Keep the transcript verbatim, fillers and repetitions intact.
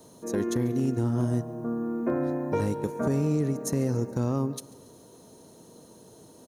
It's our journey on, like a fairy tale come